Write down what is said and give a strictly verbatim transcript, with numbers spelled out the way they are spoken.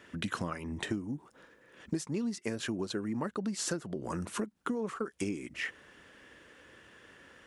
Decline two. Miss Neely's answer was a remarkably sensible one for a girl of her age.